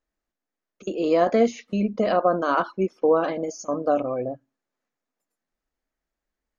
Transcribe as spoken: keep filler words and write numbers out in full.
Die Erde spielte aber nach wie vor eine Sonderrolle.